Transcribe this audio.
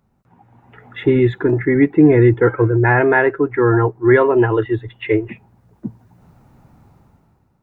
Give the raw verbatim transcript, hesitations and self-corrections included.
She is contributing editor of the mathematical journal Real Analysis Exchange.